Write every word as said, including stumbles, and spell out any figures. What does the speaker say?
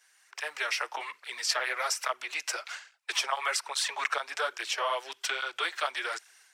septembrie, așa cum inițial era stabilită. De ce n-au mers cu un singur candidat? De ce au avut doi candidați?